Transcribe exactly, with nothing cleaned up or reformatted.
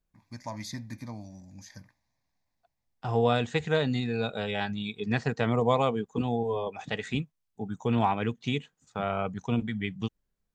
بيطلع بيسد كده ومش حلو. هو الفكرة إن ال- يعني الناس اللي بتعمله بره بيكونوا محترفين، وبيكونوا عملوه كتير، فبيكونوا بي- بيظبطوا